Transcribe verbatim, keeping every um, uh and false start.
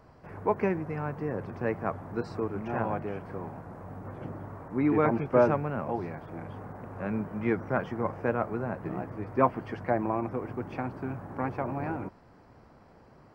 What gave you the idea to take up this sort of challenge? No idea at all. Were you working for someone else? Oh yes, yes. And you perhaps you got fed up with that, did you? The offer just came along and I thought it was a good chance to branch out on my own.